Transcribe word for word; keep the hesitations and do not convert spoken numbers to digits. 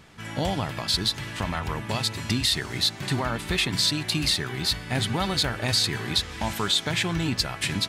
All our buses, from our robust D Series to our efficient C T Series, as well as our S Series, offer special needs options